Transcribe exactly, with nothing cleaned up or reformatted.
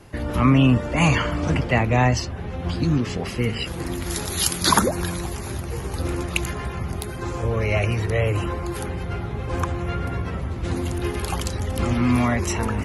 I mean, damn, look at that, guys. Beautiful fish. Oh yeah, he's ready. One more time.